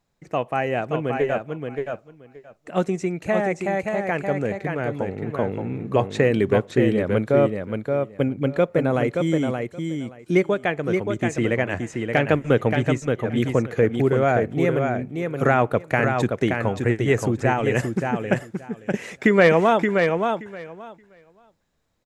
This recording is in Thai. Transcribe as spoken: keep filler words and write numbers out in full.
ต่อไปอ่ะมันเหมือนกับมันเหมือนกับเอาจริงๆแค่แค่แค่การกำเนิดขึ้นมาของของบล็อกเชนหรือเว็บทรีเนี่ยมันก็มันก็มันมันก็เป็นอะไรที่เรียกว่าการกำเนิดของ บี ที ซี แล้วกันอ่ะการกำเนิดของ บี ที ซี ของมีคนเคยพูดด้วยว่าเนี่ยมันเนี่ยมันราวกับการจุติของพระเยซูเจ้าเลยนะคือหมายความว่าคือหมายความว่า